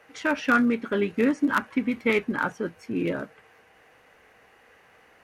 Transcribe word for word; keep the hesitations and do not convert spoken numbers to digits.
schon mit religiösen Aktivitäten assoziiert.